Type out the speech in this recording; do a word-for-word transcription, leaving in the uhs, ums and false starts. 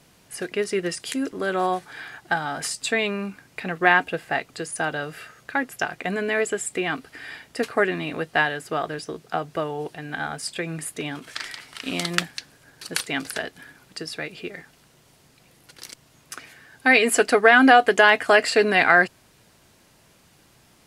So it gives you this cute little uh, string kind of wrapped effect just out of cardstock. And then there is a stamp to coordinate with that as well. There's a, a bow and a string stamp in the stamp set, which is right here. Alright, and so to round out the die collection, there are